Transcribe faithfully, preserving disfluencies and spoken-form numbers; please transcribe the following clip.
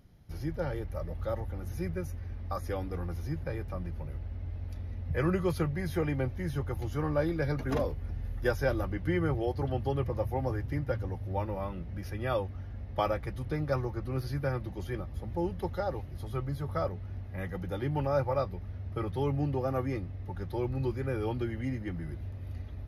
necesitas, ahí están. Los carros que necesites, hacia donde los necesites, ahí están disponibles. El único servicio alimenticio que funciona en la isla es el privado, ya sean las MIPYMES u otro montón de plataformas distintas que los cubanos han diseñado para que tú tengas lo que tú necesitas en tu cocina. Son productos caros y son servicios caros. En el capitalismo nada es barato, pero todo el mundo gana bien, porque todo el mundo tiene de dónde vivir y bien vivir.